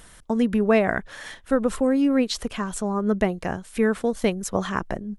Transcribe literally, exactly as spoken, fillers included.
Only beware, for before you reach the castle on the Banka, fearful things will happen.